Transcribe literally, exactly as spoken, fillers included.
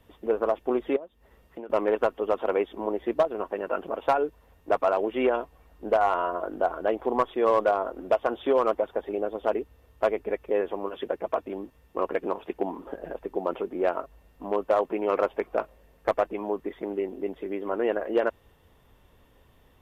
des de les policies, sinó també des de tots els serveis municipals, una feina transversal, de pedagogia, d'informació, de, de, de sanció en el cas que sigui necessari, perquè crec que som una ciutat que patim, bueno, crec no, estic, estic convençut, hi ha molta opinió al respecte, que patim moltíssim d'incivisme, no? Hi ha, hi ha